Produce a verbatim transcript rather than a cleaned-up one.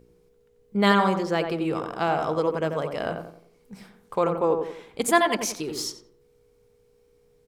not only does that give you a, a little bit of like a quote unquote, it's not an excuse.